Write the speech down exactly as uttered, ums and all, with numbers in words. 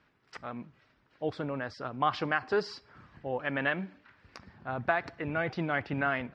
um, also known as uh, Marshall Mathers, or M and M. Uh, back in nineteen ninety-nine,